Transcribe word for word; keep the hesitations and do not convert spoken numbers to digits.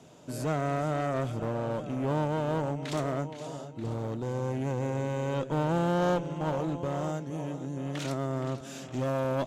زهرایی من لاله ام البنینم یا